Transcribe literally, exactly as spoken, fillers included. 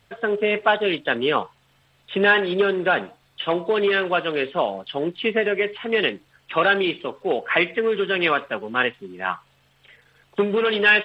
상태에 빠져 있다며 지난 이 년간 정권 이양 과정에서 정치 세력의 참여는 결함이 있었고 갈등을 조장해왔다고 말했습니다. 군부는 이날